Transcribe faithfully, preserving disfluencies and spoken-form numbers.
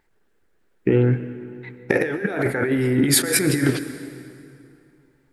Sim. É, é verdade, cara, e isso faz sentido.